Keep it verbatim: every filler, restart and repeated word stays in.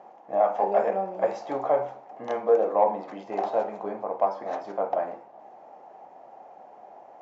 Yeah, for I, I still can't remember the lor mee's beach day, so I've been going for the past week and I still can't find it.